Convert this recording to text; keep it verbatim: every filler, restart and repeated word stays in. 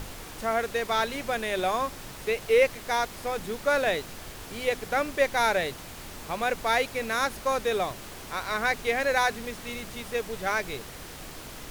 छहरदेवाली बनेलहुँ से एक कातसँ झुकल अछि। ई एकदम बेकार अछि। हमर पाइके नाश कऽ देलहुँ आ अहाँ केहन राजमिस्त्री छी से बुझा गेल।